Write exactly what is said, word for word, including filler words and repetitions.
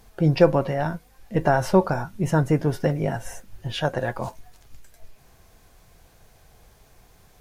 pintxo-potea eta azoka izan zituzten iaz, esaterako.